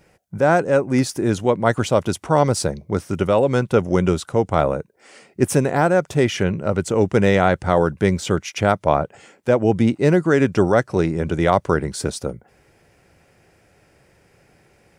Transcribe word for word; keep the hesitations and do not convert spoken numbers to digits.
That, at least, is what Microsoft is promising with the development of Windows Copilot. It's an adaptation of its OpenAI-powered Bing search chatbot that will be integrated directly into the operating system.